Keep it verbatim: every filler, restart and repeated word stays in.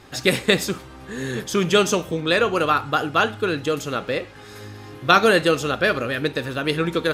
Es que es un, es un Johnson junglero. Bueno, va, va, va con el Johnson A P. Va con el Johnson A P, pero obviamente Cesnami es el único que